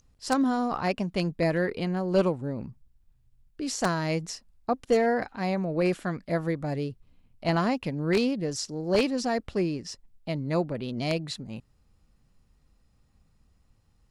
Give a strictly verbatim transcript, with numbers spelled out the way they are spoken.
Somehow I can think better in a little room. Besides, up there I am away from everybody, and I can read as late as I please, and nobody nags me.